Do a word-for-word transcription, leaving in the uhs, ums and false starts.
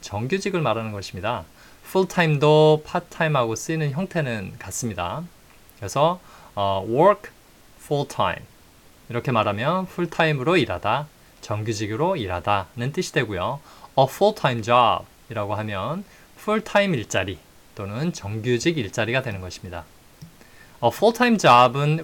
정규직을 말하는 것입니다. full-time도 part-time하고 쓰이는 형태는 같습니다. 그래서 어, work full-time 이렇게 말하면 풀타임으로 일하다, 정규직으로 일하다는 뜻이 되고요. a full-time job 이라고 하면 풀타임 일자리 또는 정규직 일자리가 되는 것입니다. A full-time job은